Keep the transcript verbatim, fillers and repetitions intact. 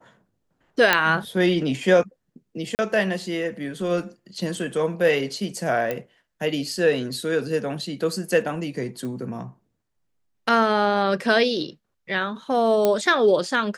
对啊，所以你需要你需要带那些，比如说潜水装备、器材、海底摄影，所有这些东西都是在当地可以租的吗？呃，可以。然后像我上